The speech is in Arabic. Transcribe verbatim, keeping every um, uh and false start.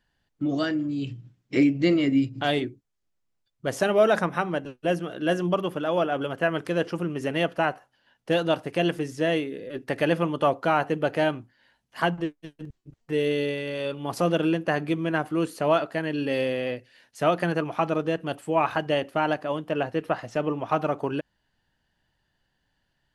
مغني، ايه الدنيا دي؟ ايوه. بس انا بقول لك يا محمد، لازم لازم برضو في الاول قبل ما تعمل كده تشوف الميزانيه بتاعتك، تقدر تكلف ازاي، التكاليف المتوقعه هتبقى كام، تحدد المصادر اللي انت هتجيب منها فلوس، سواء كان ال- سواء كانت المحاضره ديت مدفوعه، حد هيدفع لك او انت اللي هتدفع حساب المحاضره كلها.